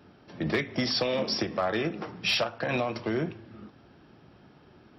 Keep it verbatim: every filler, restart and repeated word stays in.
Dès qu'ils sont séparés, chacun d'entre eux